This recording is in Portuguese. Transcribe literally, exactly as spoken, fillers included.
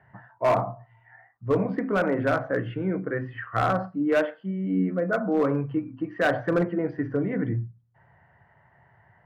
Ó, vamos se planejar certinho para esse churrasco e acho que vai dar boa, hein? O que, que, que você acha? Semana que vem vocês estão livres?